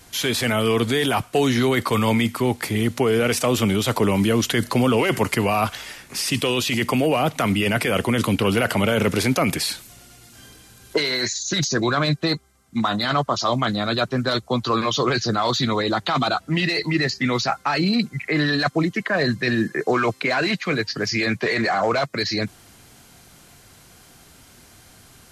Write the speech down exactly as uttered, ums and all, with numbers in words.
Senador, del apoyo económico que puede dar Estados Unidos a Colombia, ¿usted cómo lo ve? Porque va, si todo sigue como va, también a quedar con el control de la Cámara de Representantes. Eh, sí, seguramente mañana o pasado mañana ya tendrá el control no sobre el Senado, sino de la Cámara. Mire, mire, Espinosa, ahí el, la política del, del, o lo que ha dicho el expresidente, el ahora presidente